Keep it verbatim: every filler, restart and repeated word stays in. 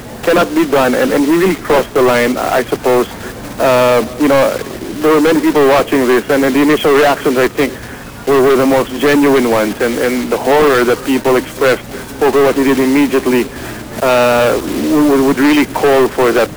cannot be done, and, and he really crossed the line, I suppose. Uh, you know, there were many people watching this, and, and the initial reactions, I think, were, were the most genuine ones, and, and the horror that people expressed over what he did immediately uh, would, would really call for that